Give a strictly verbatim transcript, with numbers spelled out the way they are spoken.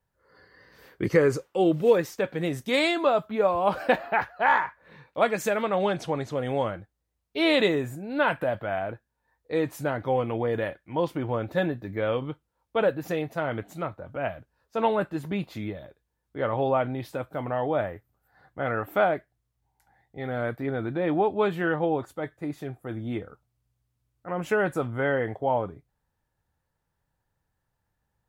Because old boy's stepping his game up, y'all. Like I said, I'm going to win twenty twenty-one. It is not that bad. It's not going the way that most people intended to go, but at the same time, it's not that bad. So don't let this beat you yet. We got a whole lot of new stuff coming our way. Matter of fact, you know, at the end of the day, what was your whole expectation for the year? And I'm sure it's a varying quality.